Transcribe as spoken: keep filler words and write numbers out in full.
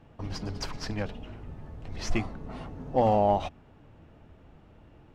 Ein bisschen, damit es funktioniert. Nämlich das Ding. Oh.